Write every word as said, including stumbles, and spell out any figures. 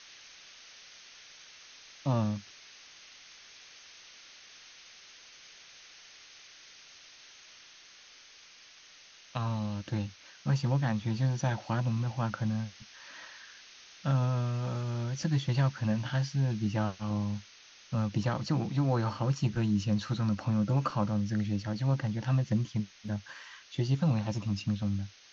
嗯啊，对，而且我感觉就是在华农的话，可能呃，这个学校可能它是比较，呃，比较就就我有好几个以前初中的朋友都考到了这个学校，就我感觉他们整体的学习氛围还是挺轻松的。